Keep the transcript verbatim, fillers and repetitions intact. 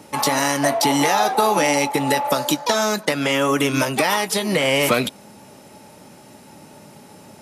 혼자 나 찔려고 해 근데 펑키 똥 때문에 우리 망가졌네.